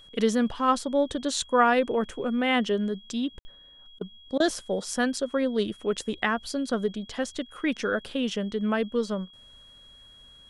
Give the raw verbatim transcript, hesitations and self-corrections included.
It is impossible to describe or to imagine the deep, the blissful sense of relief which the absence of the detested creature occasioned in my bosom.